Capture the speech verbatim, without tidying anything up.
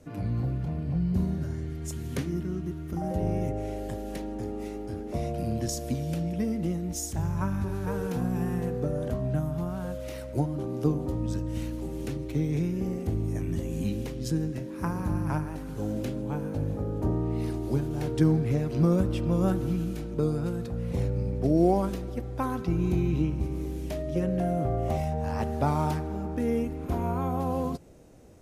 Mm, it's a little bit funny, this feeling inside, but I'm not one of those who can easily hide. Oh, hide. Well, I don't have much money, but boy, if I did, you know, I'd buy